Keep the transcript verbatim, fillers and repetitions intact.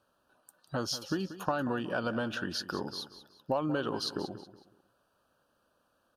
Has three primary elementary schools, one middle school.